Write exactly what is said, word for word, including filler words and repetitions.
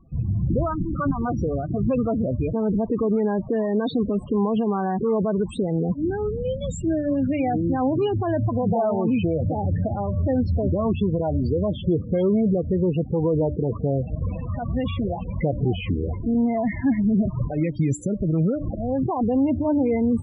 Byłam tylko na Mazurach, w Węgorzewie. Nawet dwa tygodnie nad naszym polskim morzem, ale było bardzo przyjemnie. No, mieliśmy wyjazd na łowiec, ale pogoda... Dało się. Tak, a w ten sposób. Dało się zrealizować nie w pełni, dlatego że pogoda trochę... Kaprysiła. Kaprysiła. Nie. A jaki jest cel podróży? Żaden, nie planuję nic.